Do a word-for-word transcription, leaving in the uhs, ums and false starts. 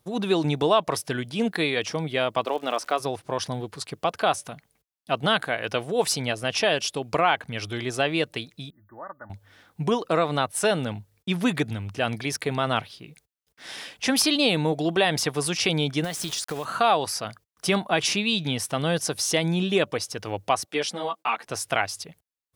Вудвилл не была простолюдинкой, о чем я подробно рассказывал в прошлом выпуске подкаста. Однако это вовсе не означает, что брак между Елизаветой и Эдуардом был равноценным и выгодным для английской монархии. Чем сильнее мы углубляемся в изучение династического хаоса, тем очевиднее становится вся нелепость этого поспешного акта страсти.